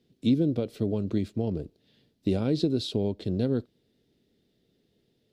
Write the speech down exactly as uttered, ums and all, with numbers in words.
even but for one brief moment. The eyes of the soul can never